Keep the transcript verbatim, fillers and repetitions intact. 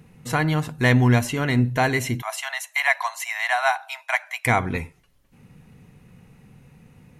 Con los años, la emulación en tales situaciones era considerada impracticable.